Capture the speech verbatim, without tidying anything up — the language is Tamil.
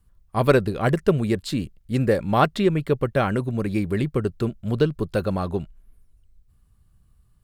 அவரது அடுத்த முயற்சி இந்த மாற்றியமைக்கப்பட்ட அணுகுமுறையை வெளிப்படுத்தும் முதல் புத்தகமாகும்.